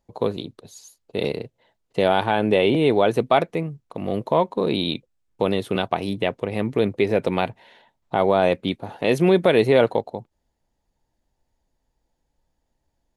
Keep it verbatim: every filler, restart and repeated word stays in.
cocos y pues se, se bajan de ahí, igual se parten como un coco y pones una pajilla, por ejemplo, empieza a tomar agua de pipa. Es muy parecido al coco.